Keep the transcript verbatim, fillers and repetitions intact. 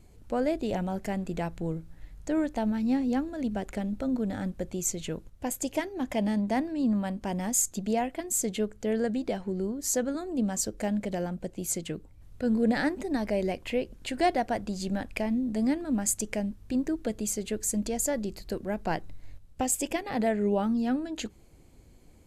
boleh diamalkan di dapur, terutamanya yang melibatkan penggunaan peti sejuk. Pastikan makanan dan minuman panas dibiarkan sejuk terlebih dahulu sebelum dimasukkan ke dalam peti sejuk. Penggunaan tenaga elektrik juga dapat dijimatkan dengan memastikan pintu peti sejuk sentiasa ditutup rapat. Pastikan ada ruang yang mencukupi